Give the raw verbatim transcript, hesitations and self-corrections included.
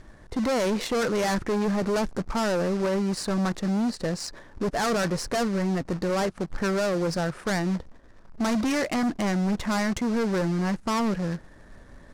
To-day, shortly after you had left the parlor where you so much amused us, without our discovering that the delightful Perrault was our friend, my dear M M retired to her room, and I followed her.